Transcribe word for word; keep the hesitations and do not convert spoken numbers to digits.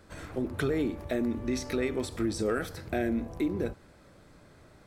on clay, and this clay was preserved, and in that